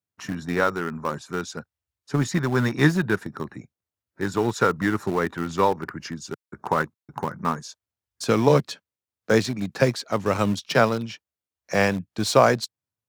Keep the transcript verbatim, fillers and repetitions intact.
choose the other and vice versa. So we see that when there is a difficulty, there's also a beautiful way to resolve it, which is uh, quite quite nice. So Lot basically takes Abraham's challenge and decides